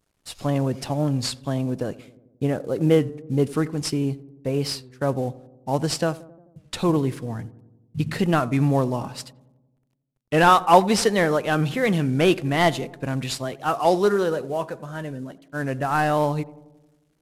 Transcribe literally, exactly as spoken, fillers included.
Just playing with tones, playing with like, you know, like mid mid frequency, bass, treble, all this stuff, totally foreign. He could not be more lost. And I'll, I'll be sitting there like, I'm hearing him make magic, but I'm just like, I'll, I'll literally like walk up behind him and like turn a dial. He,